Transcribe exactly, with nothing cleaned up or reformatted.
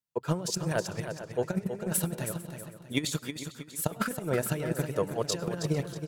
緩和しながら食べ、おかげで目が覚めたよ。夕食、さん種類の野菜あんかけと餅あめ揚げ焼き。